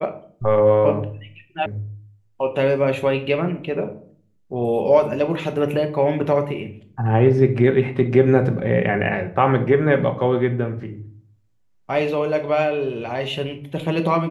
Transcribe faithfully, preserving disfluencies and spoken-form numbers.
فحط اه. حط عليه بقى شوية جبن كده، واقعد قلبه لحد ما تلاقي القوام بتاعه تقيل. انا عايز الج- ريحة الجبنة تبقى يعني طعم الجبنة يبقى قوي جدا فيه. عايز اقول لك بقى ال- عشان تخلي طعم